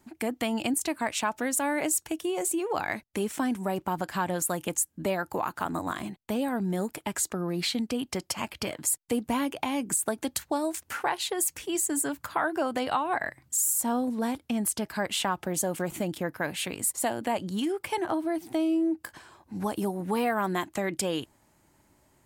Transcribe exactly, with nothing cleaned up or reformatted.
Good thing Instacart shoppers are as picky as you are. They find ripe avocados like it's their guac on the line. They are milk expiration date detectives. They bag eggs like the twelve precious pieces of cargo they are. So let Instacart shoppers overthink your groceries so that you can overthink what you'll wear on that third date.